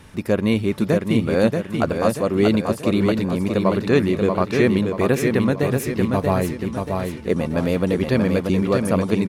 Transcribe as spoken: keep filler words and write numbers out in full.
අධිකරණයේ හේතු දැක්වීම අද පස්වරුවේ නිකුත් කිරීමට නියමිත බවට ලේබර් පක්ෂය මින් පෙර සිටම දැන සිටි බවයි. එමෙන්ම මේ වන විට මෙම තීන්දුවත් සමග